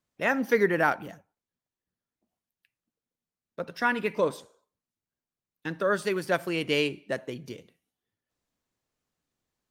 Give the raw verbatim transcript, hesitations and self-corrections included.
They haven't figured it out yet. But they're trying to get closer. And Thursday was definitely a day that they did.